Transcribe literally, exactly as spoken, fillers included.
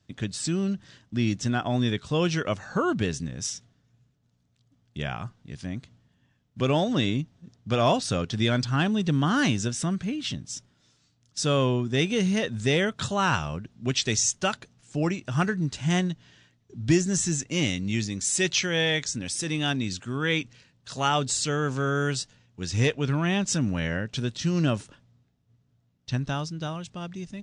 It could soon lead to not only the closure of her business, yeah, you think, but only, but also to the untimely demise of some patients. So they get hit their cloud, which they stuck forty, one hundred ten businesses in using Citrix, and they're sitting on these great cloud servers, was hit with ransomware to the tune of ten thousand dollars, Bob, do you think?